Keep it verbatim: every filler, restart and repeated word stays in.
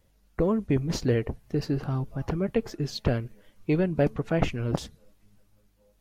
Don't be misled, this is how mathematics is done, even by professionals.